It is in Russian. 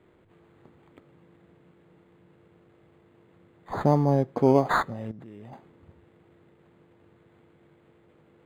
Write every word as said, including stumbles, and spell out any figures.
Самая классная идея.